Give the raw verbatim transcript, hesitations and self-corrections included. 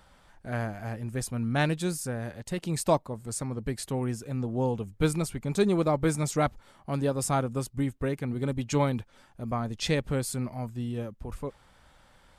uh, uh, investment managers, uh, taking stock of uh, some of the big stories in the world of business. We continue with our business wrap on the other side of this brief break, and we're going to be joined uh, by the chairperson of the uh, portfolio.